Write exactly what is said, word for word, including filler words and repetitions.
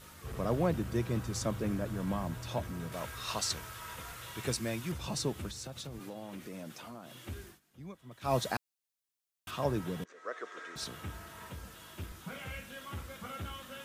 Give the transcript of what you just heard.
But I wanted to dig into something that your mom taught me about hustle. Because, man, you've hustled for such a long damn time. You went from a college athlete to Hollywood as a record producer.